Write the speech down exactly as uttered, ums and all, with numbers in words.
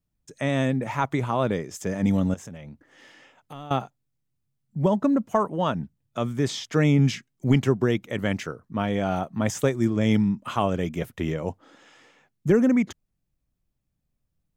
and happy holidays to anyone listening. Uh, welcome to part one of this strange winter break adventure, my uh, my slightly lame holiday gift to you. There are going to be